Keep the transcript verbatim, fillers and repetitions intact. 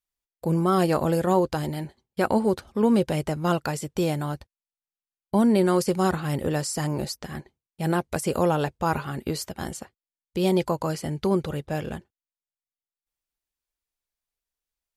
Kun maa jo oli routainen ja ohut lumipeite valkaisi tienoot, Onni nousi varhain ylös sängystään ja nappasi olalle parhaan ystävänsä, pienikokoisen tunturipöllön.